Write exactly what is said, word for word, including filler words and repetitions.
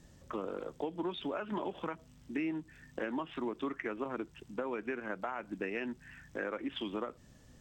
قبرص. وأزمة أخرى بين مصر وتركيا ظهرت بوادرها بعد بيان رئيس وزراء